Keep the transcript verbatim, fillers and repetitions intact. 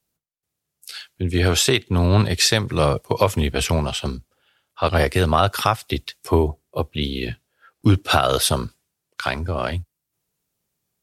Men vi har jo set nogle eksempler på offentlige personer, som har reageret meget kraftigt på at blive udpeget som krænkere, ikke?